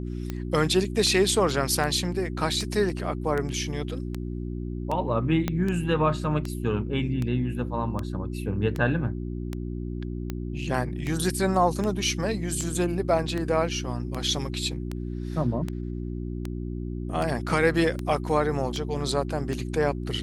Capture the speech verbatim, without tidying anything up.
Öncelikle şeyi soracağım. Sen şimdi kaç litrelik akvaryum düşünüyordun? Vallahi bir yüzle başlamak istiyorum. elli ile yüzle falan başlamak istiyorum. Yeterli mi? Yani yüz litrenin altına düşme. yüz yüz elli bence ideal şu an başlamak için. Tamam. Aynen, kare bir akvaryum olacak. Onu zaten birlikte yaptır.